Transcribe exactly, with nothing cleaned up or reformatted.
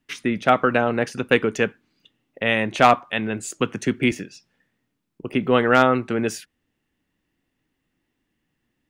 the chopper down next to the phaco tip and chop and then split the two pieces. We'll keep going around doing this.